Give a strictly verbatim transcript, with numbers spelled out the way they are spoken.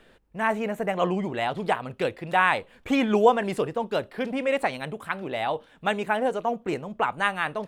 หน้าที่นักแสดงเรารู้อยู่แล้วทุกอย่างมันเกิดขึ้นได้พี่รู้ว่ามันมีส่วนที่ต้องเกิดขึ้นพี่ไม่ได้ใส่อย่างนั้นทุกครั้งอยู่แล้วมันมีครั้งที่เราจะต้องเปลี่ยนต้องปรับหน้างานต้อง